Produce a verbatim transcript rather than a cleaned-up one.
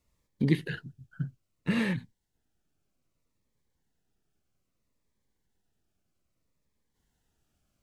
دي في آخر.